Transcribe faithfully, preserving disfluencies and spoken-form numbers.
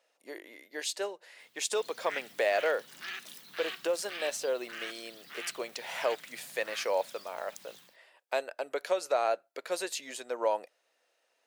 You're you're still you're still becoming better, but it doesn't necessarily mean it's going to help you finish off the marathon. And and because that because it's using the wrong